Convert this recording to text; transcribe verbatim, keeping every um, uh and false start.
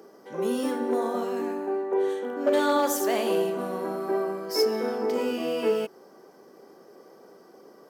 Mi amor, nos vemos un día.